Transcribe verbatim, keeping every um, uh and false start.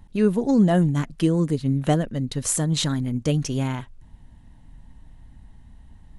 You have all known that gilded envelopment of sunshine and dainty air.